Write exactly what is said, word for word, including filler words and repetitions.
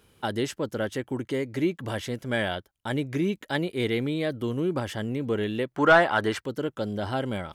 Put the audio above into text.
आदेशपत्राचे कुडके ग्रीक भाशेंत मेळ्ळ्यात, आनी ग्रीक आनी एरेमी ह्या दोनूय भाशांनी बरयल्लें पुराय आदेशपत्र कंदहार मेळ्ळां.